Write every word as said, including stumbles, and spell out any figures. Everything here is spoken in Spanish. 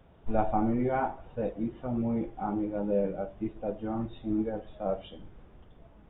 La familia se hizo muy amiga del artista John Singer Sargent.